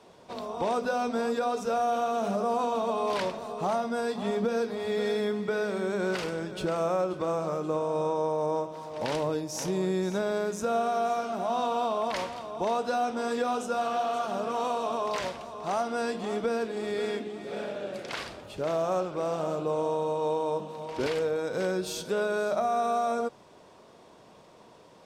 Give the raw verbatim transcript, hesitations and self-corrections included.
بادم یا زهرا همگی بریم به کربلا. آی سینه زنها بادم یا زهرا همگی بریم کربلا به عشق